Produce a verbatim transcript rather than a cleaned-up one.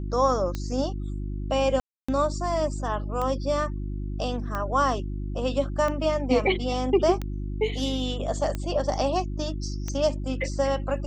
todo, ¿sí? Pero no se desarrolla en Hawái. Ellos cambian de ambiente y, o sea, sí, o sea, es Stitch, sí, Stitch se ve prácticamente